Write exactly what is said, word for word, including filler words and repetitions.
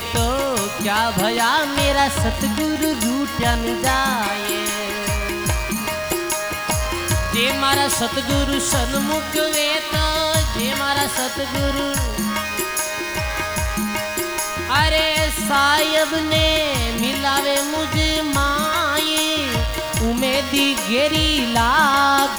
तो क्या भया मेरा सतगुरु रूठा न जाए। जे मारा सतगुरु सन्मुख वे तो जे मारा सतगुरु अरे साहिब ने मिलावे मुझे माए उमेदी गेरी लाग